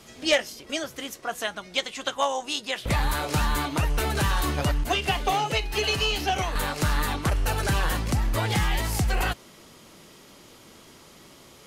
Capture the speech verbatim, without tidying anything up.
версии. Минус тридцать процентов. Где-то что такого увидишь. Мы готовы к телевизору.